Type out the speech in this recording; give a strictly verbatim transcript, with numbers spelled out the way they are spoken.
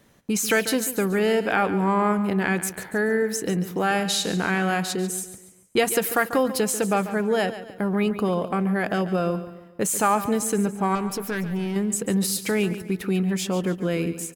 He stretches the rib out long and adds curves and flesh and eyelashes. Yes, a freckle just above her lip, a wrinkle on her elbow, a softness in the palms of her hands, and a strength between her shoulder blades.